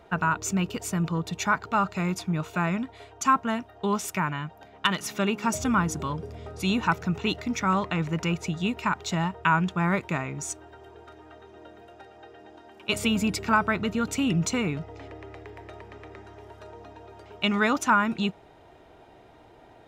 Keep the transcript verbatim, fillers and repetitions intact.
Web apps make it simple to track barcodes from your phone, tablet, or scanner, and it's fully customizable, so you have complete control over the data you capture and where it goes. It's easy to collaborate with your team too. In real time, you